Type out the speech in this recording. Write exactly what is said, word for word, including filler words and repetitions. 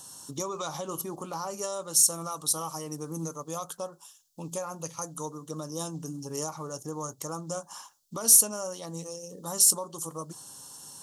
الجو بيبقى حلو فيه وكل حاجة، بس أنا لأ بصراحة يعني باميل للربيع أكتر. وإن كان عندك حق هو بيبقى مليان بالرياح والأتربة والكلام ده، بس أنا يعني باحس برضه في الربيع